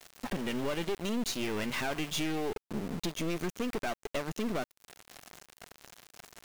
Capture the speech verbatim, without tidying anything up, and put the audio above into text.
happened, and what did it mean to you, and how did you did you ever think about ever think about